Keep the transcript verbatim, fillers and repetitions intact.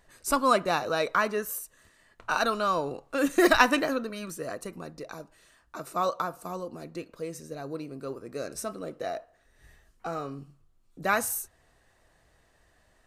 Something like that. Like, I just, I don't know. I think that's what the meme said. I take my dick, I've, I follow, I followed my dick places that I wouldn't even go with a gun. Something like that. Um, that's,